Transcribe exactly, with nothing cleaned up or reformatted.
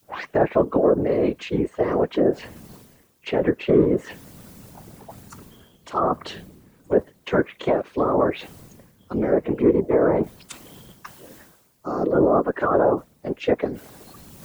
special gourmet cheese sandwiches, cheddar cheese, topped with Turkey cat flowers, American Beauty berry, a little avocado, and chicken.